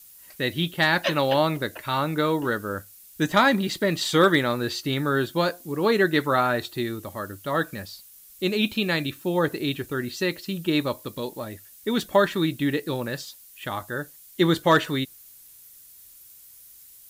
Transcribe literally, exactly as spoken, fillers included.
that he captained along the Congo River. The time he spent serving on this steamer is what would later give rise to the Heart of Darkness. In eighteen ninety-four, at the age of thirty-six, he gave up the boat life. It was partially due to illness, shocker. It was partially